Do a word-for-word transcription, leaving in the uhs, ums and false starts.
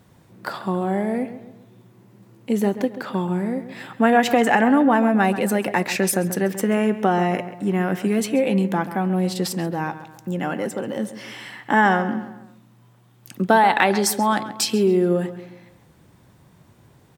car. Is that the car? Oh my gosh, guys, I don't know why my mic is like extra sensitive today, but you know, if you guys hear any background noise, just know that, you know, it is what it is. Um, but I just want to